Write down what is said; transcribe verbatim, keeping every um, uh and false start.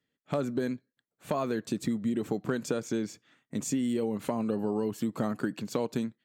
husband, father to two beautiful princesses, and C E O and founder of Orosu Concrete Consulting.